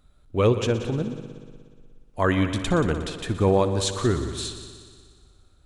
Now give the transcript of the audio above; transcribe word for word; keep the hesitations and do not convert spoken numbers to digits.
Well, gentlemen, are you determined to go on this cruise?